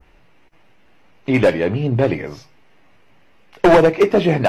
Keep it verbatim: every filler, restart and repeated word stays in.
إلى اليمين بليز. ولك اتجه